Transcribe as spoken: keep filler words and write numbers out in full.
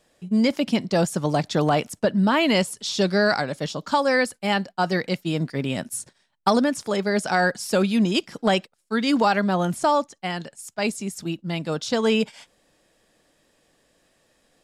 significant dose of electrolytes, but minus sugar, artificial colors, and other iffy ingredients. Element's flavors are so unique, like fruity watermelon salt and spicy sweet mango chili.